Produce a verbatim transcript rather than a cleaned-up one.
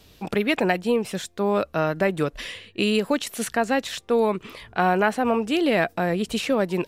привет и надеемся, что э, дойдет. И хочется сказать, что э, на самом деле э, есть еще один